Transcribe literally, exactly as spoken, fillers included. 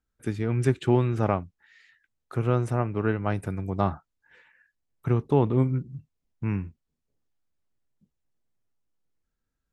뜻이 음색 좋은 사람, 그런 사람 노래를 많이 듣는구나. 그리고 또 음, 음,